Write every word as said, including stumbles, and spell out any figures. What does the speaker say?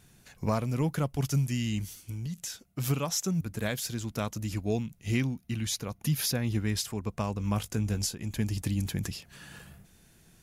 Waren er ook rapporten die niet verrasten? Bedrijfsresultaten die gewoon heel illustratief zijn geweest voor bepaalde markttendensen in twintig drieëntwintig?